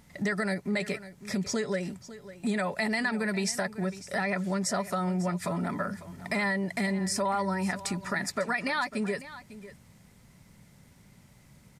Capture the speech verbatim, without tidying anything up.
they're going to make it completely, you know, and then I'm going to be stuck with, I have one cell phone, one phone number, and, and so I'll only have two prints. But right now I can get